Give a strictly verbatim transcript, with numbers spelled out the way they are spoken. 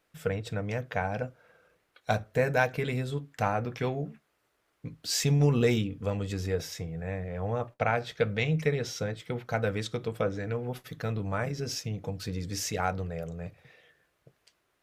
frente na minha cara até dar aquele resultado que eu simulei, vamos dizer assim, né? É uma prática bem interessante que eu, cada vez que eu tô fazendo, eu vou ficando mais assim, como se diz, viciado nela, né?